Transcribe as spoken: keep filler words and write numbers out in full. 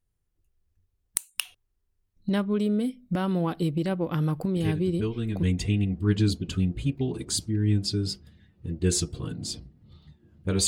Nabulime bamuwa ebirabo amakumi abiri. Building and maintaining bridges between people, experiences, and disciplines.